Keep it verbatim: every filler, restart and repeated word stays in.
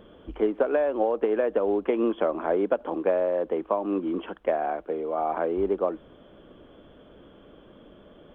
其實咧，我哋咧就會經常喺不同嘅地方演出嘅，譬如話喺呢個